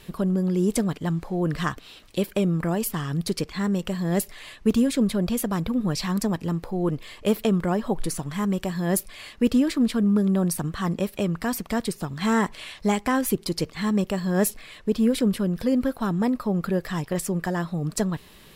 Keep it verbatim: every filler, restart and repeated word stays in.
คนเมืองลี้จังหวัดลำพูนค่ะ เอฟ เอ็ม หนึ่งศูนย์สามจุดเจ็ดห้า เมกะเฮิรตซ์วิทยุชุมชนเทศบาลทุ่งหัวช้างจังหวัดลำพูน เอฟ เอ็ม หนึ่งศูนย์หกจุดสองห้า เมกะเฮิรตซ์วิทยุชุมชนเมืองนนท์สัมพันธ์ เอฟ เอ็ม เก้าสิบเก้าจุดสองห้า และ เก้าสิบจุดเจ็ดห้า เมกะเฮิรตซ์วิทยุชุมชนคลื่นเพื่อความมั่นคงเครือข่ายกระทรวงกลาโหมจังหวัด